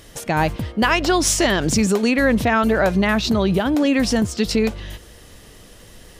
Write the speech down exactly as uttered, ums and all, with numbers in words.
This guy, Nigel Sims, he's the leader and founder of National Young Leaders Institute.